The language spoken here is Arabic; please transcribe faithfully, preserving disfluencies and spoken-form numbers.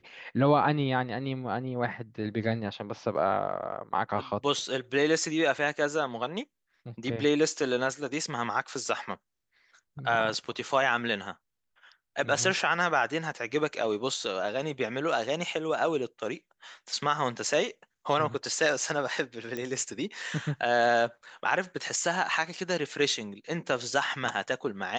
اللي هو اني يعني اني اني واحد اللي بيغني عشان بس ابقى معاك على الخط. بص، البلاي ليست دي بيبقى فيها كذا مغني. دي اوكي. بلاي ليست اللي نازله دي اسمها معاك في الزحمه. آه معاك. سبوتيفاي عاملينها. ابقى مهم. سيرش عنها بعدين هتعجبك قوي. بص، اغاني بيعملوا اغاني حلوه قوي للطريق، تسمعها وانت سايق. هو انا ما مهم. كنت سايق بس انا بحب البلاي ليست دي. آه عارف، بتحسها حاجه كده ريفريشنج. انت في زحمه هتاكل معاك